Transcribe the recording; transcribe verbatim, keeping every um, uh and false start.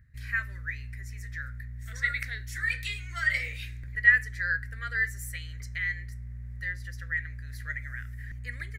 Cavalry, because he's a jerk. I'll say because... Drinking money! The dad's a jerk, the mother is a saint, and there's just a random goose running around. In Lincoln